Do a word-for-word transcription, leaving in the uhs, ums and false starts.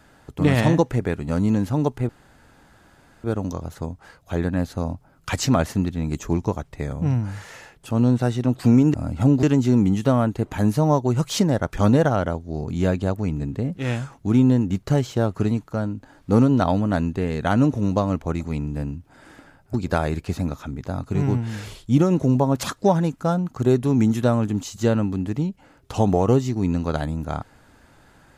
또는 네. 선거 패배론, 연인은 선거 패배론과 가서 관련해서 같이 말씀드리는 게 좋을 것 같아요. 음. 저는 사실은 국민, 형들은 지금 민주당한테 반성하고 혁신해라, 변해라라고 이야기하고 있는데 예. 우리는 네 탓이야. 그러니까 너는 나오면 안 돼라는 공방을 벌이고 있는 국이다 이렇게 생각합니다. 그리고 음. 이런 공방을 자꾸 하니까 그래도 민주당을 좀 지지하는 분들이 더 멀어지고 있는 것 아닌가.